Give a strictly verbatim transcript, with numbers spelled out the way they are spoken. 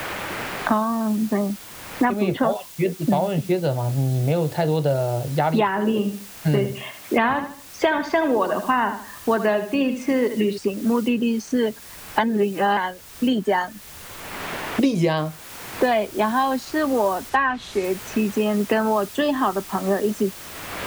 哦，对，那不错。因为早晚学者嘛，嗯、你没有太多的压力。压力，对。嗯、然后像像我的话，我的第一次旅行目的地是二零二丽江。丽江。对，然后是我大学期间跟我最好的朋友一起